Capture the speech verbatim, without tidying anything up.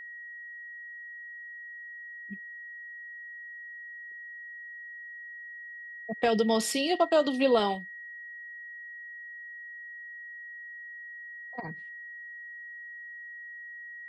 Papel do mocinho ou papel do vilão? Ah,